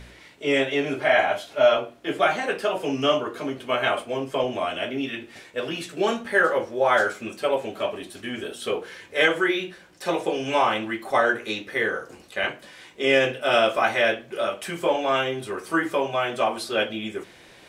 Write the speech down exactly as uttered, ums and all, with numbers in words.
in, in the past, uh, if I had a telephone number coming to my house, one phone line, I needed at least one pair of wires from the telephone companies to do this. So every telephone line required a pair, okay? And uh, if I had uh, two phone lines or three phone lines, obviously I'd need either.